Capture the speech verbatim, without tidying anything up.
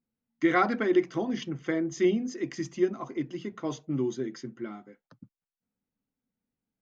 Gerade bei elektronischen Fanzines existieren auch etliche kostenlose Exemplare.